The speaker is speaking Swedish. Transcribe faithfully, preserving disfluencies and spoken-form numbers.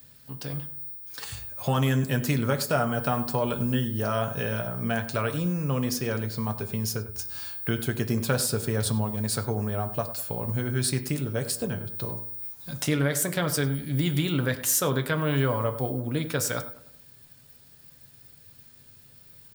någonting. Har ni en, en tillväxt där med ett antal nya eh, mäklare in och ni ser liksom att det finns ett, du uttrycker ett intresse för er som organisation och er plattform. Hur, hur ser tillväxten ut då? Tillväxten kan man säga, vi vill växa och det kan man ju göra på olika sätt.